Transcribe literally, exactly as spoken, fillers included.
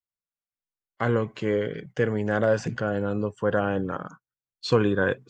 a lo que terminara desencadenando fuera en la solidar-